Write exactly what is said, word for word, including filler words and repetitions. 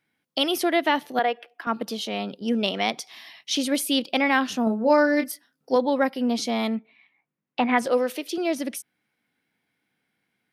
any sort of athletic competition, you name it. She's received international awards, global recognition, and has over fifteen years of experience